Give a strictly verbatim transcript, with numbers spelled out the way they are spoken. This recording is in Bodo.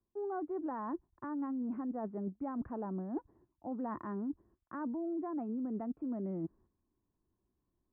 फुङाव जेब्ला आं आंनि हान्जाजों ब्याम खालामो अब्ला आं आबुं जानायनि मोन्दांथि मोनो।